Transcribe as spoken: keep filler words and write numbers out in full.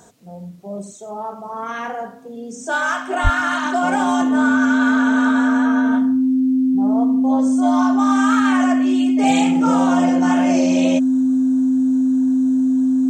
Nomposo amarti sacra corona, non posso amarti, tengo il mare.